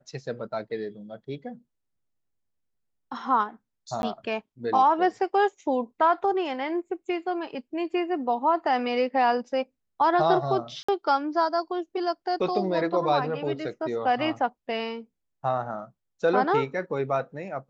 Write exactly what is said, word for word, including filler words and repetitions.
अच्छे से बता के दे दूंगा, ठीक है। हाँ हाँ ठीक है। और बिल्कुल। वैसे कोई छूटता तो नहीं है ना इन सब चीजों में, इतनी चीजें बहुत है मेरे ख्याल से। और हाँ अगर हाँ, कुछ कम ज्यादा कुछ भी लगता है तो तो तुम वो मेरे तो को हम बाद में आगे भी पूछ सकती डिस्कस हो, कर ही हाँ सकते हैं, हाँ हाँ। चलो है ना। ठीक है, कोई बात नहीं। अब